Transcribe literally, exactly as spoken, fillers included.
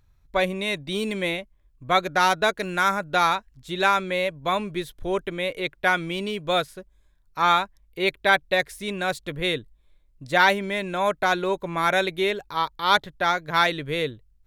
पहिने दिनमे, बगदादक नाहदा जिलामे बम विस्फोटमे एकटा मिनी बस आ एकटा टैक्सी नष्ट भेल, जाहिमे नओटा लोक मारल गेल आ आठटा घाइल भेल।